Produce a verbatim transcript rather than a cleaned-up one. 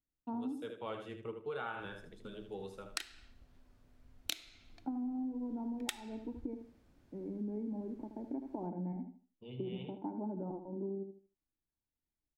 Hum, você pode procurar, né, essa questão de bolsa. ah, eu vou dar uma olhada, porque eh, meu irmão ele só vai pra fora, né? Ele só Uhum. tá aguardando